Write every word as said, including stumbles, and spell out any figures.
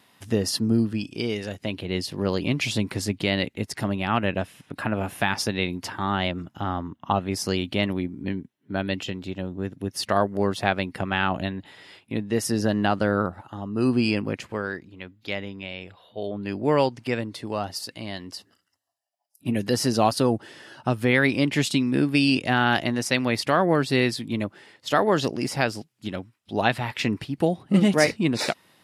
this movie is, I think it is really interesting because, again, it, it's coming out at a kind of a fascinating time. Um, obviously, again, we I mentioned, you know, with, with Star Wars having come out, and, you know, this is another uh, movie in which we're, you know, getting a whole new world given to us. And, you know, this is also a very interesting movie uh, in the same way Star Wars is. You know, Star Wars at least has, you know, live action people in it. Right. You know, Star-